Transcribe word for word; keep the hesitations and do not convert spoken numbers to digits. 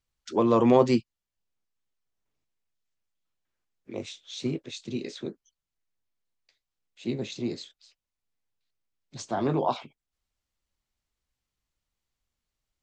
ولا رمادي؟ ماشي، شيء بشتريه اسود. شيء بشتريه اسود بستعمله احمر.